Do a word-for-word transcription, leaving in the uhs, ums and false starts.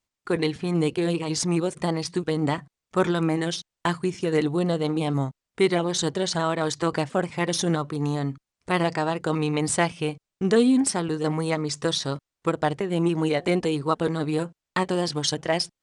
con el fin de que oigáis mi voz tan estupenda, por lo menos, a juicio del bueno de mi amo, pero a vosotros ahora os toca forjaros una opinión. Para acabar con mi mensaje, doy un saludo muy amistoso, por parte de mi muy atento y guapo novio, a todas vosotras,